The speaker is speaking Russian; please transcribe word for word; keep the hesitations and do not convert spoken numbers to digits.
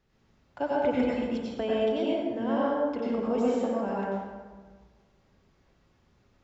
Как прикрепить пайки на трюковой самокат?